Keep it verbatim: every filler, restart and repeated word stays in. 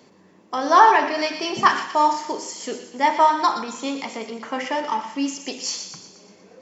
a law regulating such falsehoods should therefore not be seen as an incursion of free speech